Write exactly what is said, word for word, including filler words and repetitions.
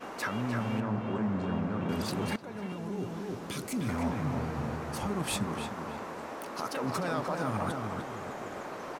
장량령, 오렌지령령 이런 식으로 색깔령령으로 바뀌네요. 서유럽식으로. 아까 우크라이나가 빠져나가라.